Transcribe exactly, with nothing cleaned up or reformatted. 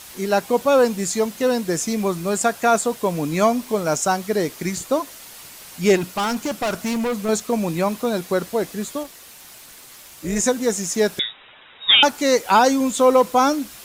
¿Y la copa de bendición que bendecimos no es acaso comunión con la sangre de Cristo? ¿Y el pan que partimos no es comunión con el cuerpo de Cristo? Y dice el diecisiete, ¿a que hay un solo pan?